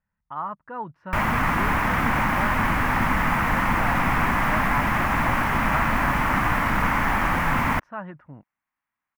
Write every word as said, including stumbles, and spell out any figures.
आपका उत्साह उत्साहित हूँ।